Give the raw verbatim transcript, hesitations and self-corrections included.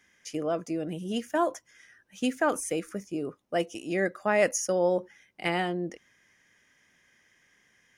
He loved you, and he felt he felt safe with you. Like, you're a quiet soul, and